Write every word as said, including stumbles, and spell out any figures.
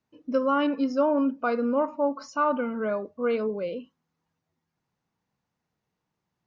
The line is owned by the Norfolk Southern Railway.